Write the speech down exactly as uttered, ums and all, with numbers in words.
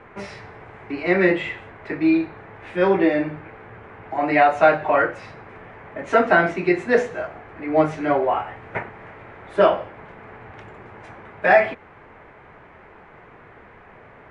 the image to be filled in on the outside parts. And sometimes he gets this though, and he wants to know why. So, back here.